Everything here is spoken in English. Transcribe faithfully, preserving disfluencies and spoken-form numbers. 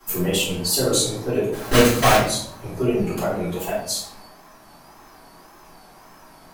information and service included named clients, including the Department of Defense.